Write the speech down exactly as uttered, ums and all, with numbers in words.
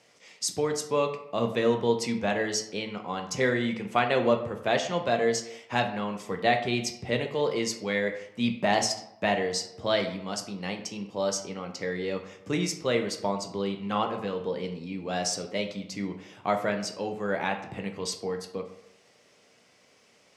Sportsbook available to bettors in Ontario. You can find out what professional bettors have known for decades. Pinnacle is where the best bettors play. You must be nineteen plus in Ontario. Please play responsibly. Not available in the U S. So thank you to our friends over at the Pinnacle Sportsbook.